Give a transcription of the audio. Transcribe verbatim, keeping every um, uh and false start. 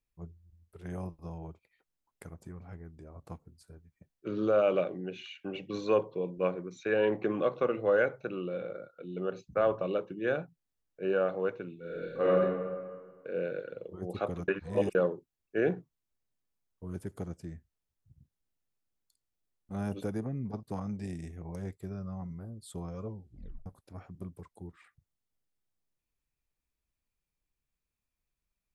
والرياضة والكاراتيه والحاجات دي أعتقد زي دي يعني. لا لا، مش مش بالظبط والله، بس هي يمكن من أكتر الهوايات اللي اللي مارستها وتعلقت بيها هي هواية الكاراتيه. آه، هواية وخدت فيه الكاراتيه هي إيطاليا و... إيه؟ هواية الكاراتيه. أنا بز- تقريبا برضو عندي هواية كده نوعا ما صغيرة، وأنا كنت بحب الباركور.